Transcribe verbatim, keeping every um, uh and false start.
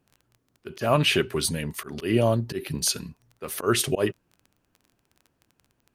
The township was named for Leon Dickinson, the first white